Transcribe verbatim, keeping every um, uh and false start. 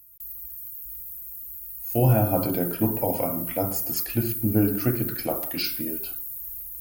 Vorher hatte der Klub auf einem Platz des Cliftonville Cricket Club gespielt.